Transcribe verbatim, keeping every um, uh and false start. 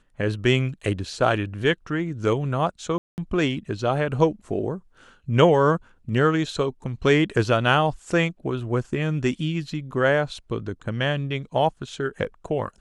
as being a decided victory, though not so complete as I had hoped for, nor nearly so complete as I now think was within the easy grasp of the commanding officer at Corinth.